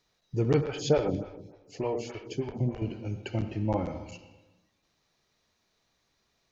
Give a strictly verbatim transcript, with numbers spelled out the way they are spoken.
The River Severn flows for two hundred and twenty miles.